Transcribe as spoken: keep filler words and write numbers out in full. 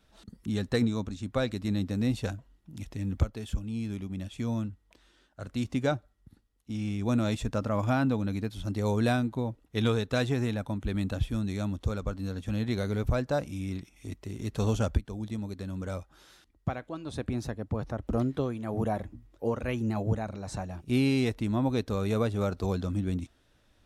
y el técnico principal que tiene la intendencia este, en la parte de sonido, iluminación artística. Y bueno, ahí se está trabajando con el arquitecto Santiago Blanco en los detalles de la complementación, digamos, toda la parte de instalación eléctrica que le falta y este, estos dos aspectos últimos que te nombraba. ¿Para cuándo se piensa que puede estar pronto inaugurar o reinaugurar la sala? Y estimamos que todavía va a llevar todo el dos mil veinte.